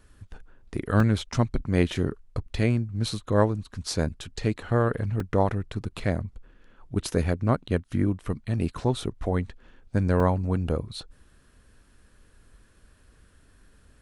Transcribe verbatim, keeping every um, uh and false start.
The earnest trumpet major obtained Missus Garland's consent to take her and her daughter to the camp, which they had not yet viewed from any closer point than their own windows.